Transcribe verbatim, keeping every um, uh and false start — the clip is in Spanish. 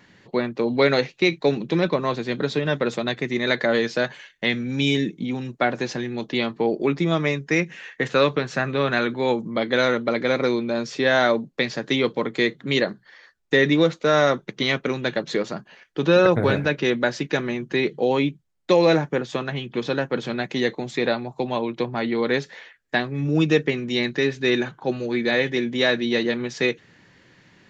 Cuento. Bueno, es que como tú me conoces, siempre soy una persona que tiene la cabeza en mil y un partes al mismo tiempo. Últimamente he estado pensando en algo, valga la, valga la redundancia, pensativo, porque mira, te digo esta pequeña pregunta capciosa. ¿Tú te has dado cuenta que básicamente hoy todas las personas, incluso las personas que ya consideramos como adultos mayores, están muy dependientes de las comodidades del día a día, llámese